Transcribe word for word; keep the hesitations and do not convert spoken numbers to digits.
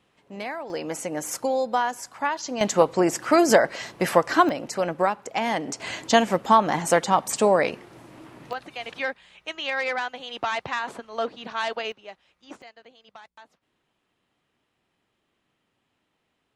Narrowly missing a school bus, crashing into a police cruiser before coming to an abrupt end. Jennifer Palma has our top story. Once again, if you're in the area around the Haney Bypass and the Lougheed Highway, the uh, east end of the Haney Bypass.